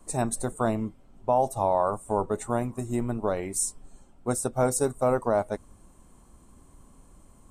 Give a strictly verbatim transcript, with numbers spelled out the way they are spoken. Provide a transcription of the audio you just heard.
attempts to frame Baltar for betraying the human race with supposed photographic